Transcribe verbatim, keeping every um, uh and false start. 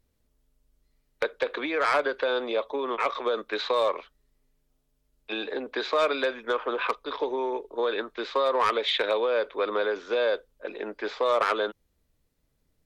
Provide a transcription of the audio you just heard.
فالتكبير عادة يكون عقب انتصار. الانتصار الذي نحن نحققه هو الانتصار على الشهوات والملذات، الانتصار على